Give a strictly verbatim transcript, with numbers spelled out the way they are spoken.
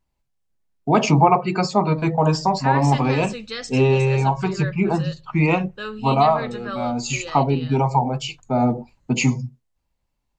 Ouais, tu vois l'application de tes connaissances dans le monde Harrison has réel. suggested this as Et a en fait, c'est plus prerequisite, industriel. though he Voilà, never euh, bah, developed si je the travaille de idea. l'informatique, bah, bah, tu